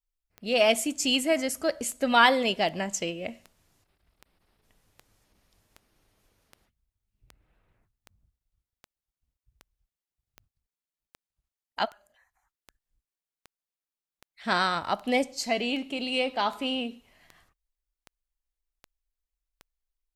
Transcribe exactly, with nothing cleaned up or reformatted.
ये ऐसी चीज है जिसको इस्तेमाल नहीं करना चाहिए। अब हाँ, अपने शरीर के लिए काफी।